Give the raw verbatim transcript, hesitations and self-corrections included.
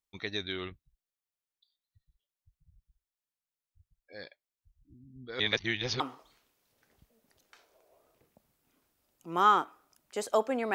egyedül. Én egy ügyező. Ma, just open your mouth.